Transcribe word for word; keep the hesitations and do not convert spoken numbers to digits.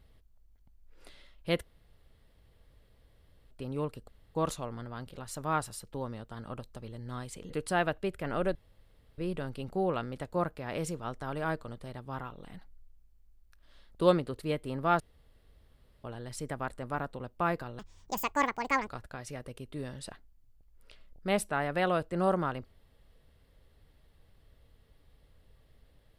Hetken julki Korsholman vankilassa Vaasassa tuomiotaan odottaville naisille. Tyt saivat pitkän odot vihdoinkin kuulla, mitä korkea esivalta oli aikonut heidän varalleen. Tuomitut vietiin Vaasan puolelle sitä varten varatulle paikalle, jossa korvapuoli kaulan katkaisija teki työnsä. Mestaaja veloitti normaalin